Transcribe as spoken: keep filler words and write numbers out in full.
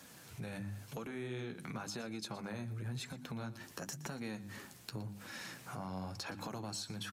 네, 월요일 맞이하기 전에 우리 한 시간 동안 따뜻하게 또 어, 잘 걸어봤으면 좋겠습니다.